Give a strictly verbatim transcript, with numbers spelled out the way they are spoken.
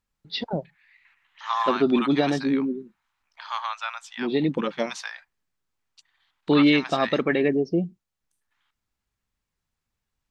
अच्छा, तब हाँ ये तो पूरा बिल्कुल जाना फेमस है चाहिए यो। मुझे। हाँ हाँ जाना चाहिए मुझे आपको, नहीं पूरा पता था। फेमस है। तो पूरा ये फेमस कहाँ है। पर पड़ेगा जैसे?